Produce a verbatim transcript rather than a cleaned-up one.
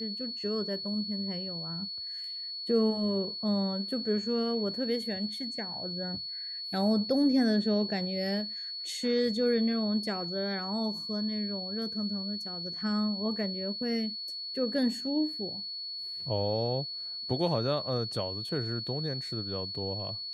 就只有在冬天才有啊。就嗯，就比如说我特别喜欢吃饺子，然后冬天的时候感觉吃就是那种饺子，然后喝那种热腾腾的饺子汤，我感觉会就更舒服。哦，不过好像呃饺子确实是冬天吃的比较多哈。